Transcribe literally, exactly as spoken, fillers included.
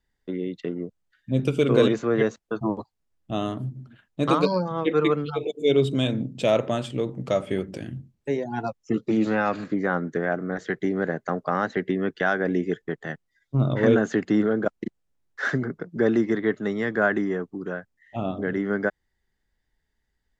यही चाहिए। नहीं तो फिर तो गले। इस वजह से तो हाँ, नहीं तो हाँ हाँ, गले फिर वरना तो फिर उसमें चार पांच लोग काफी होते हैं। अरे यार, अब सिटी में आप भी जानते हो यार, मैं सिटी में रहता हूँ, कहाँ सिटी में क्या गली क्रिकेट है। हाँ है वही। ना, सिटी में गाड़ी गली क्रिकेट नहीं है, गाड़ी है पूरा। हाँ, गली में गाड़ी।